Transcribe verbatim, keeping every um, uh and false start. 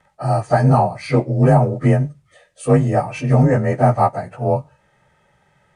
呃烦恼是无量无边，所以啊是永远没办法摆脱